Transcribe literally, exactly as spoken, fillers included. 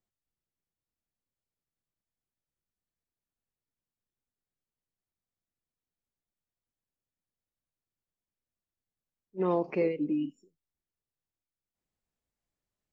No, qué delicia.